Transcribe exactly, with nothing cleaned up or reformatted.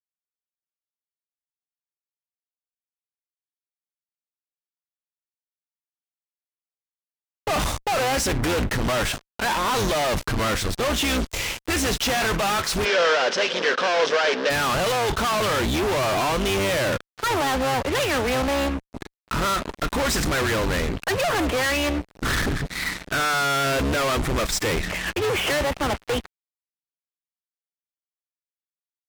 That's a good commercial. I love commercials, don't you? This is Chatterbox. We are uh, taking your calls right now. Hello, caller. You are on the air. Hi, Laszlo. Is that your real name? Huh? Of course it's my real name. Are you Hungarian? uh, no, I'm from upstate. Are you sure that's not a fake